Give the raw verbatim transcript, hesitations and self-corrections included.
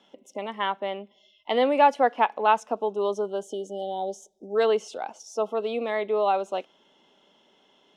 It's going to happen. And then we got to our ca last couple duels of the season, and I was really stressed. So for the You Married duel, I was like,